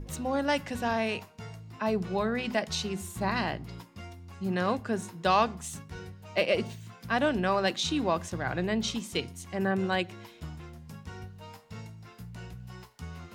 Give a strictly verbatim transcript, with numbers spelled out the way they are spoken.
It's more like because I, I worry that she's sad, you know, because dogs, it, it, I don't know, like she walks around and then she sits and I'm like,